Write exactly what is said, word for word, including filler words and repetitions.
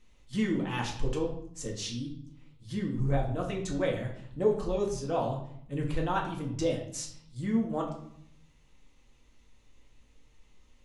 "You, Ashputtel," said she, "you who have nothing to wear, no clothes at all, and who cannot even dance, you want